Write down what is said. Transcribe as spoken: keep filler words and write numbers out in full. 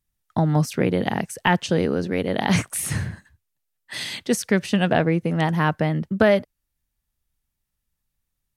almost rated X. Actually, it was rated X. Description of everything that happened. But